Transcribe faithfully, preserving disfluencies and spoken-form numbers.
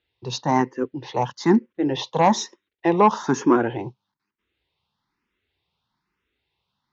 De stêd ûntflechtsjen binne stress en lochtfersmoarging.